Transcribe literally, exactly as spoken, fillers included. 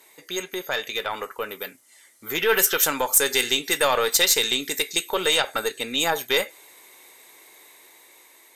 PLP ফাইলটিকে download করে নেবেন। ভিডিও ডেসক্রিপশন বক্সে যে লিঙ্কটি দেওয়া রয়েছে সেই লিঙ্কটিতে ক্লিক করলেই আপনাদেরকে নিয়ে আসবে